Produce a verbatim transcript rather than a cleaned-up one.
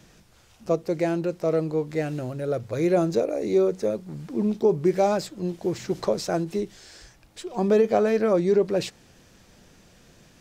तत्त्वज्ञान र तरङ्ग ज्ञान हुनेलाई भइरहन्छ र यो चाहिँ उनको विकास उनको सुख शान्ति अमेरिकालाई र युरोपलाई